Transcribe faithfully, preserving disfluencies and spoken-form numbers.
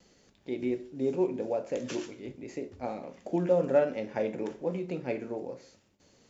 okay they they wrote in the WhatsApp group okay they said uh cool down run and hydro what do you think hydro was